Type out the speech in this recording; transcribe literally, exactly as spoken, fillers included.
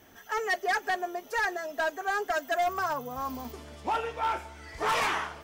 Anga dia kana mechana ngagara ngagara mawa mo. Holy Ghost! Fire!